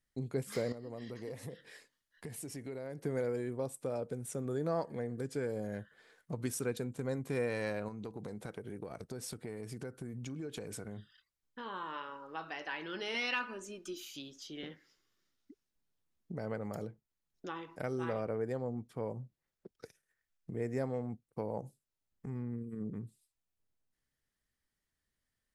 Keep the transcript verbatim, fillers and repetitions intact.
Questa è una domanda che questa sicuramente me l'avevi posta pensando di no, ma invece ho visto recentemente un documentario al riguardo. Adesso che si tratta di Giulio Cesare. Ah, vabbè, dai, non era così difficile. Beh, meno male. Vai, vai. Allora, vediamo un po'. Vediamo un po'. Mm,